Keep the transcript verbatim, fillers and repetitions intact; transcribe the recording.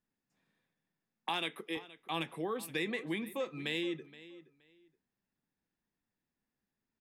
On a it, on a course, they made Winged Foot made